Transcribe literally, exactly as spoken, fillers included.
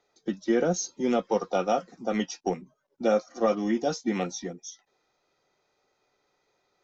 espitlleres i una porta d'arc de mig punt, de reduïdes dimensions.